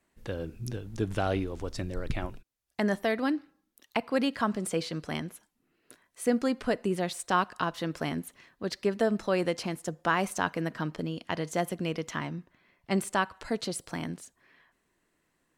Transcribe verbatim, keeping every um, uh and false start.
the, the, the value of what's in their account. And the third one, equity compensation plans. Simply put, these are stock option plans, which give the employee the chance to buy stock in the company at a designated time, and stock purchase plans,